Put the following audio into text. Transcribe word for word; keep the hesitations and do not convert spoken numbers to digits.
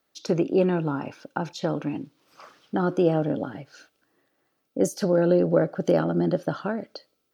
to the inner life of children, not the outer life, is to really work with the element of the heart.